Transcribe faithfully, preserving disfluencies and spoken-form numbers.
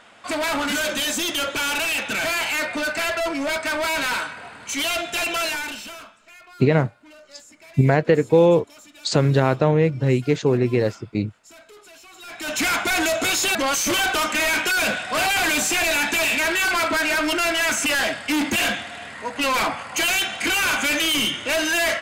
Le désir de paraître. Tu aimes tellement l'argent. ठीक है ना, मैं तेरे को समझाता हूँ एक दही के शोले की रेसिपी।